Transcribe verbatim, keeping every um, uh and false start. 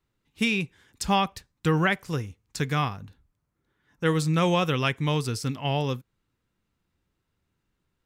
He talked directly to God. There was no other like Moses in all of